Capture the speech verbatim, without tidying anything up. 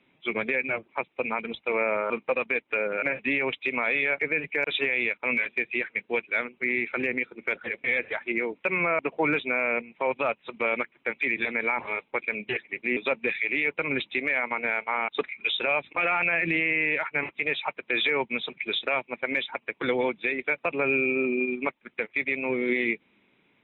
زملائنا خاصة على مستوى الطلبات نهدية واجتماعية كذلك تشريعية. قانون أساسي يحمي قوات الأمن ويخليهم يخدموا في الحياة يحيوا. تم دخول لجنة مفاوضات صب مكتب التنفيذي للأمن العام لقوات الأمن الداخلي لوزارة الداخلية، وتم الاجتماع معنا مع سلطة الإشراف. قرأنا اللي احنا ما كناش حتى تجاوب من سلطة الإشراف، ما ثماش حتى كل وعود زائفة. فضل المكتب التنفيذي إنه